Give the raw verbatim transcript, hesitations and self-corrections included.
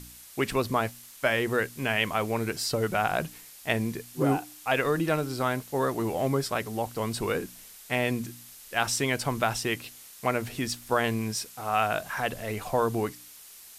which was my favorite name. I wanted it so bad. And right. we, I'd already done a design for it. We were almost like locked onto it. And our singer, Tom Vasic, one of his friends uh, had a horrible